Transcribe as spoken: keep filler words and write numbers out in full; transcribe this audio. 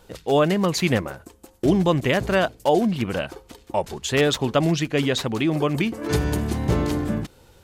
O anem al cinema? Un bon teatre o un llibre? O potser escoltar música i assaborir un bon vi?